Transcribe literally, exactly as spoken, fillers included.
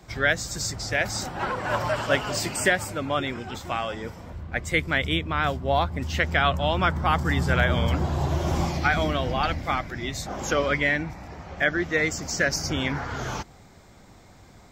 Dress to success. Like the success and the money will just follow you. I take my eight mile walk and check out all my properties that I own. I own a lot of properties. So again, everyday success team.